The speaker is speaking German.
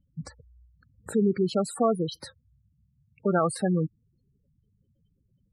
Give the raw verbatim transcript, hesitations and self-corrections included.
Königlich aus Vorsicht oder aus Vernunft.